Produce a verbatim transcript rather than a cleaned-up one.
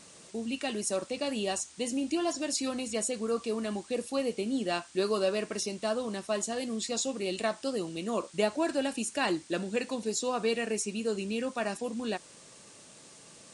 pública Luisa Ortega Díaz desmintió las versiones y aseguró que una mujer fue detenida luego de haber presentado una falsa denuncia sobre el rapto de un menor. De acuerdo a la fiscal, la mujer confesó haber recibido dinero para formular